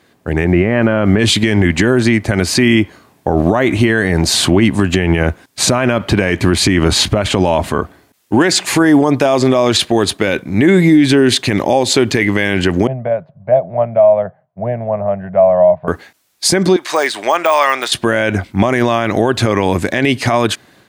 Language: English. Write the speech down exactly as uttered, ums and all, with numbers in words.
or in Indiana, Michigan, New Jersey, Tennessee, or right here in sweet Virginia, sign up today to receive a special offer. Risk-free one thousand dollars sports bet. New users can also take advantage of WynnBET's bet one dollar, win one hundred dollars offer. Simply place one dollar on the spread, money line, or total of any college